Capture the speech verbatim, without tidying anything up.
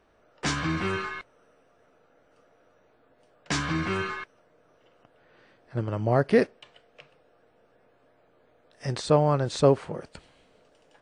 And I'm going to mark it, and so on and so forth.